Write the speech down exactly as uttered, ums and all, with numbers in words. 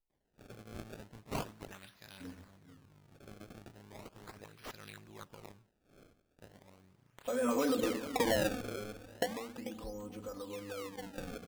da marcare, vedere che saranno in due poi. Vabbè, ma quello per... come dico, giocarlo con